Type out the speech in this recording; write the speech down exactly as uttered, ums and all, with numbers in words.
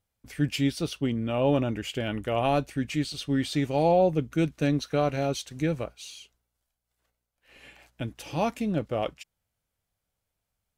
Through Jesus, we know and understand God. Through Jesus, we receive all the good things God has to give us. And talking about